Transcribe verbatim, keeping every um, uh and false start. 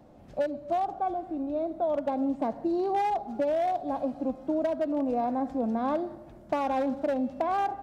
el fortalecimiento organizativo de la estructura de la Unidad Nacional para enfrentar